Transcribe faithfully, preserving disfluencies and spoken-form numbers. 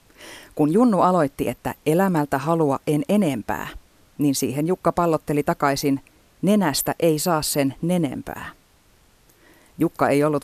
Kun Junnu aloitti, että elämältä halua en enempää, niin siihen Jukka pallotteli takaisin, nenästä ei saa sen nenempää. Jukka ei ollut